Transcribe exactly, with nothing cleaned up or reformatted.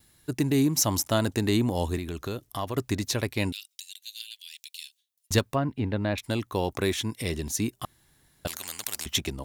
കേന്ദ്രത്തിന്റെയും സംസ്ഥാനത്തിന്റെയും ഓഹരികൾക്ക് അവർ തിരിച്ചടയ്ക്കേണ്ട ദീർഘകാല വായ്പയ്ക്ക് Japan international cooperation agency അനുമതി നൽകുമെന്ന് പ്രതീക്ഷിക്കുന്നു.